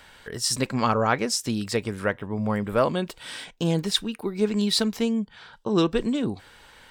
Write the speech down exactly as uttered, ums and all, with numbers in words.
This is Nick Mataragis, the Executive Director of Memoriam Development, and this week we're giving you something a little bit new.